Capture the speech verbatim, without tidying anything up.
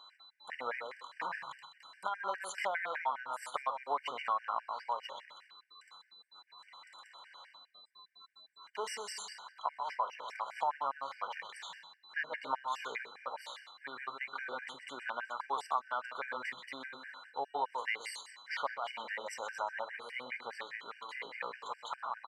not necessarily on to start working on our project. This is a project, a final project. That demonstrated what we were going to do, and of course I'm not going to do all of this, tracking this and everything because it will take a lot of time.